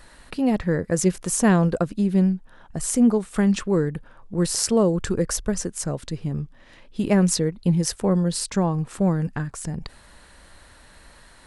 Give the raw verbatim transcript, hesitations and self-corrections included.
looking at her as if the sound of even a single French word were slow to express itself to him, he answered in his former strong foreign accent,